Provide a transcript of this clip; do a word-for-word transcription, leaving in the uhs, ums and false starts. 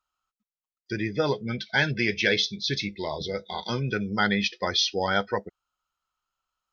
The development and the adjacent City Plaza are owned and managed by Swire Properties.